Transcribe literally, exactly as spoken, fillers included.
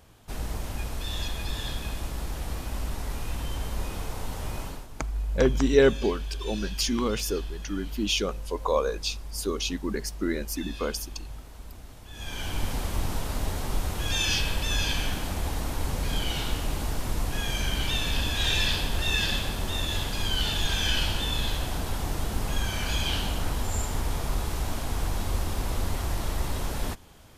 At the airport, Omen threw herself into revision for college so she could experience university.